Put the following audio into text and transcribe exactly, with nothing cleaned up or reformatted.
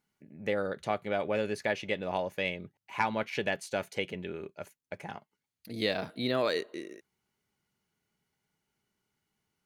they're talking about whether this guy should get into the Hall of Fame, how much should that stuff take into a- account? Yeah, you know, it, it,